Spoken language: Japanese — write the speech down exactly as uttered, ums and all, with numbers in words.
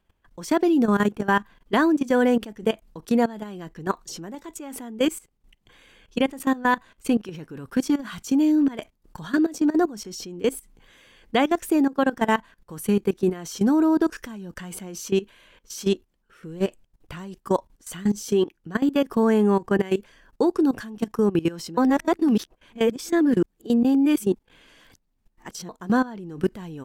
おしゃべりのお相手はラウンジ常連客で沖縄大学の島田克也さんです。平田さんはせんきゅうひゃくろくじゅうはちねん生まれ、小浜島のご出身です。大学生の頃から個性的な詩の朗読会を開催し、詩、笛、太鼓、三線、舞で講演を行い、多くの観客を魅了します。長野み、え、シャムル、インネンデシン、雨割りの舞台を